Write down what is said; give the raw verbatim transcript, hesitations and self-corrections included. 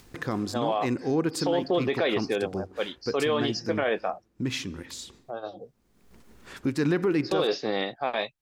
のは相当でかいですよ、でもやっぱり。それ用に作られた。そうですね、はい。